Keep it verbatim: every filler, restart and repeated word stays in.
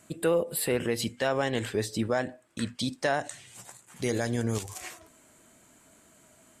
Este rito se recitaba en el festival hitita del Año Nuevo.